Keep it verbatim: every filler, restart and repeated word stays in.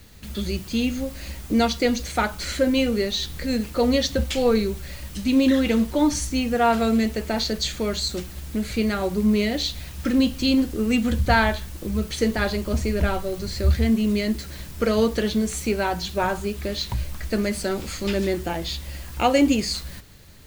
positivo. Nós temos, de facto, famílias que, com este apoio, diminuíram consideravelmente a taxa de esforço no final do mês, permitindo libertar uma percentagem considerável do seu rendimento para outras necessidades básicas que também são fundamentais. Além disso,